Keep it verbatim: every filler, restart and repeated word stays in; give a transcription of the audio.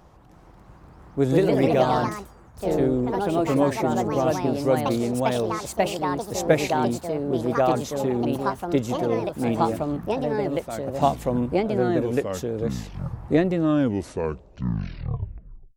with little regard to promotion of grassroots rugby in Wales, especially, especially with regards to digital media, apart from a little bit of lip service. The undeniable fact is